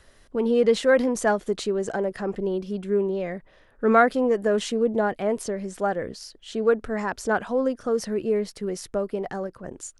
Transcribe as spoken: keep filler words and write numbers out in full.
When he had assured himself that she was unaccompanied, he drew near, remarking that though she would not answer his letters, she would perhaps not wholly close her ears to his spoken eloquence.